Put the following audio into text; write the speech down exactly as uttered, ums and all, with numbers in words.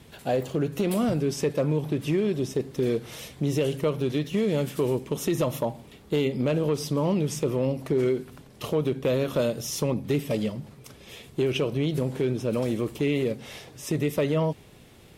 à être le témoin de cet amour de Dieu, de cette miséricorde de Dieu hein, pour, pour ses enfants. Et malheureusement, nous savons que trop de pères sont défaillants. Et aujourd'hui, donc, nous allons évoquer ces défaillants.